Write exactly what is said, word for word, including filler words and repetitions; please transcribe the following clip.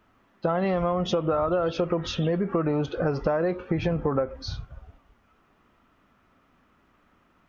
Tiny amounts of the other isotopes may be produced as direct fission products.